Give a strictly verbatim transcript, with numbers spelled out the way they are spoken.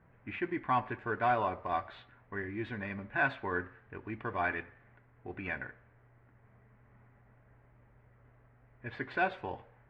You should be prompted for a dialog box where your username and password that we provided will be entered. If successful,